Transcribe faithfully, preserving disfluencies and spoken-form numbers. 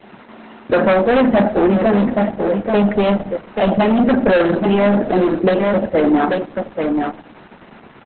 Los autores adjudican especies aislamientos producidos en el plexo seno.